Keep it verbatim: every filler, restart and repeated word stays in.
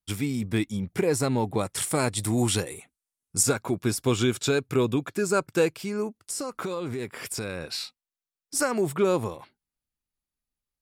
drzwi, by impreza mogła trwać dłużej. Zakupy spożywcze, produkty z apteki lub cokolwiek chcesz. Zamów Glovo.